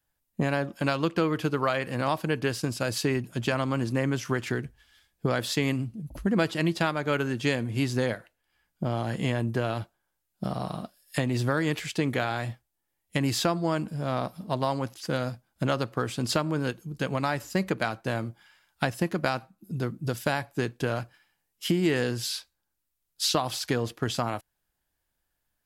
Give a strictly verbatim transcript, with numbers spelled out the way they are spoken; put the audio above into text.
And I and I looked over to the right, and off in a distance, I see a gentleman. His name is Richard, who I've seen pretty much any time I go to the gym. He's there, uh, and uh, uh, and he's a very interesting guy, and he's someone, uh, along with uh, another person, someone that that when I think about them, I think about the the fact that uh, he is soft skills personified.